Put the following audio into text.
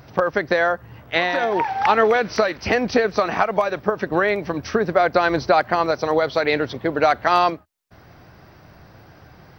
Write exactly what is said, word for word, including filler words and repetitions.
Perfect there. And so on our website, ten tips on how to buy the perfect ring from truth about diamonds dot com. That's on our website, anderson cooper dot com.